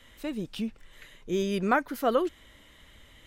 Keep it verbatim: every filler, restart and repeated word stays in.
Fait vécu. Et Mark Ruffalo,